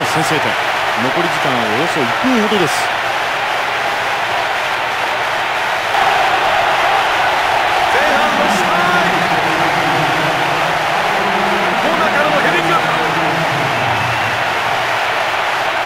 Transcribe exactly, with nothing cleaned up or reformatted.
先制点、残り時間はおよそいっぷんほどです。前半のスタート、コーナーからのヘディング。